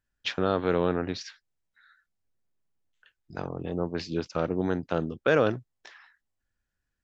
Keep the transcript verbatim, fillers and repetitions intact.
hecho nada, pero bueno, listo. La bola, no, pues yo estaba argumentando, pero bueno.